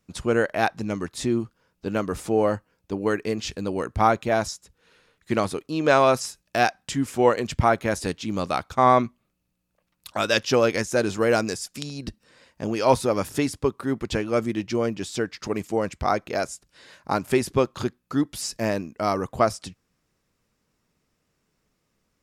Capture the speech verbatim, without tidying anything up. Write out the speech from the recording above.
On Twitter at the number two, the number four, the word inch, and the word podcast. You can also email us at two four inch podcast at gmail dot com. Uh, that show, like I said, is right on this feed. And we also have a Facebook group, which I'd love you to join. Just search twenty-four inch podcast on Facebook, click groups, and uh, request to